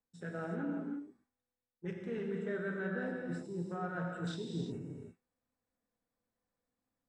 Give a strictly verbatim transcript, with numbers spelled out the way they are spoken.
Aleyhisselam'ın Mekke-i Mükerreme'de istihbaratçısı idi.